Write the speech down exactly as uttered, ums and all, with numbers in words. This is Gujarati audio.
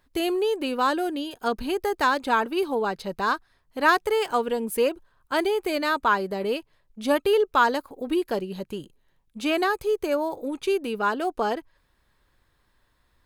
તેમની દિવાલોની અભેદતા જાળવી હોવા છતાં, રાત્રે ઔરંગઝેબ અને તેના પાયદળે જટિલ પાલખ ઊભી કરી હતી, જેનાથી તેઓ ઊંચી દિવાલો પર